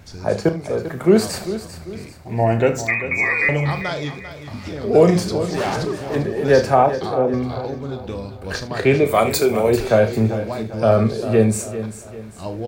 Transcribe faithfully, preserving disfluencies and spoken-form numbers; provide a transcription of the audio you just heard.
Hi Tim, seid gegrüßt. Moin Götz. Und in, in der Tat ähm, relevante Neuigkeiten. Ähm, Jens.